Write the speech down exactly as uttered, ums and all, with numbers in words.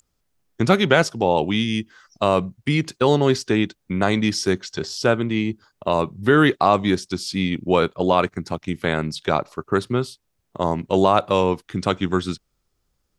Kentucky basketball, we uh, beat Illinois State ninety-six to seventy. Uh, very obvious to see what a lot of Kentucky fans got for Christmas. Um, a lot of Kentucky versus